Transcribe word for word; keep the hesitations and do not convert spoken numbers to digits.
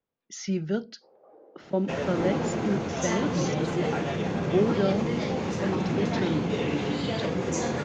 Sie wird vom Verletzten selbst oder vom Dritten geliebt.